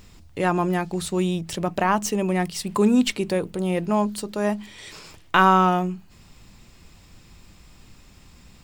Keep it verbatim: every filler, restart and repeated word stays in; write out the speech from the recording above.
já mám nějakou svoji třeba práci nebo nějaký svý koníčky, to je úplně jedno, co to je. A